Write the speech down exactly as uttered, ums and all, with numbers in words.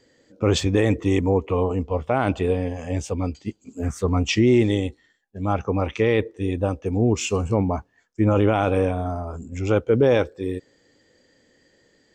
presidenti molto importanti, Enzo, Manti, Enzo Mancini, Marco Marchetti, Dante Musso, insomma, fino ad arrivare a Giuseppe Berti.